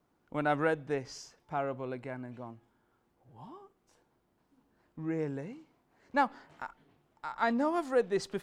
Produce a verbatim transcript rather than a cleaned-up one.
when I've read this parable again and gone, what? Really? Now, I, I know I've read this before.